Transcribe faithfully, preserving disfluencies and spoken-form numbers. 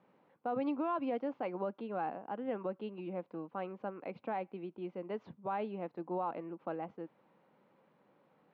But when you grow up, you are just like working, what. Other than working, you have to find some extra activities, and that's why you have to go out and look for lessons.